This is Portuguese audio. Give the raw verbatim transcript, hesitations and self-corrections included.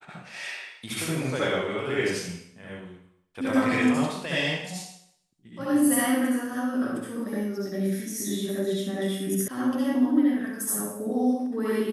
E foi muito legal, eu adorei, assim. É, eu já tava querendo há muito tempo. E Pois é, mas eu tava, tipo, vendo os benefícios de fazer atividade física. Falam que é bom, né, pra cansar o corpo, ele